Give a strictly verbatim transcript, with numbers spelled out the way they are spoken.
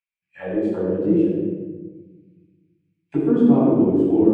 and experimentation. The first topic we'll explore